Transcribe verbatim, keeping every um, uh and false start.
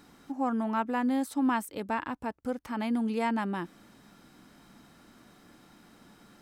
महर नङाब्लानो समाज एबा आफादफोर थानाय नंलिया नामा.